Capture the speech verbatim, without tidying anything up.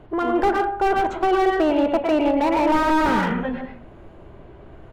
มันก็ก็ช่วยเลื่อนปีนี้ไปปีนึงได้ไหมล่ะ